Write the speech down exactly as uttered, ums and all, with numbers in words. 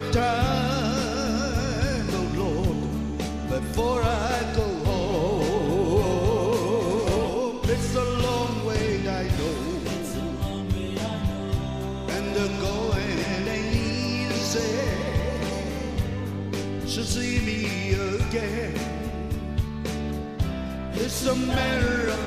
Time, oh Lord, before I go home. It's a long way, I know, and the going ain't easy. To see me again, it's a matter of